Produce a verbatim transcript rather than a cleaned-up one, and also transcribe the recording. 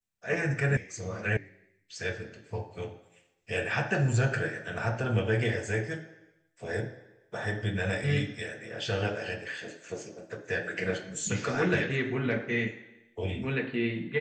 أيًا كانت سواء راجع، مسافر، بتفكّر، يعني حتى المذاكرة، يعني أنا حتى لمّا باجي أذاكر فاهم، باحب إن أنا إمم. إيه، يعني أشغّل أغاني خفيفة زي ما أنت بتعمل كده في بس الموسيقى باقول لك هادية. إيه، باقول لك إيه، قُل لي. باقول لك إيه،